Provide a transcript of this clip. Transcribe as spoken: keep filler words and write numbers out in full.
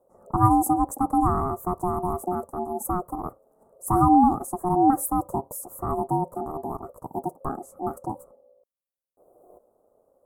Och vad är det som vuxna kan göra för att göra deras nätvandring säkrare? Så häng med så får du massor av tips för hur du kan vara delaktig i ditt barns nätliv.